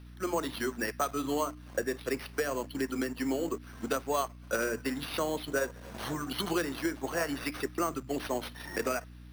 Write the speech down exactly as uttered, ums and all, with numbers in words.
simplement les yeux. Vous n'avez pas besoin d'être l'expert dans tous les domaines du monde ou d'avoir euh, des licences. Ou vous ouvrez les yeux et vous réalisez que c'est plein de bon sens. Et dans la